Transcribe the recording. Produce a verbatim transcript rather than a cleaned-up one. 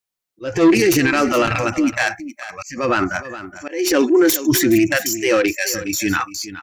La teoria general de la relativitat, per la seva banda, ofereix algunes possibilitats teòriques addicionals.